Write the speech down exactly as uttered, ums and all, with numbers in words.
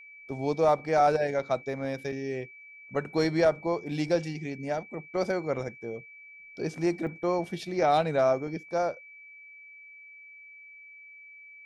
तो वो तो आपके आ जाएगा खाते में से ये। बट कोई भी आपको इलीगल चीज खरीदनी है आप क्रिप्टो से कर सकते हो, तो इसलिए क्रिप्टो ऑफिशियली आ नहीं रहा क्योंकि इसका